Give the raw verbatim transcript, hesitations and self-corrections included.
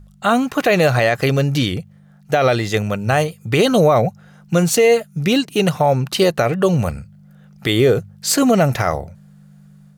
आं फोथायनो हायाखैमोन दि दालालिजों मोन्नाय बे न'आव मोनसे बिल्ट-इन ह'म थिएटार दंमोन। बेयो सोमोनांथाव!